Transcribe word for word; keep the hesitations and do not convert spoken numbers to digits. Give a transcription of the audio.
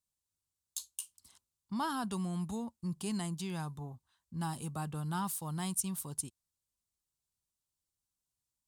Mahadum mbụ nke Naịjirịa bụ na Ibadan n'afọ nineteen forty.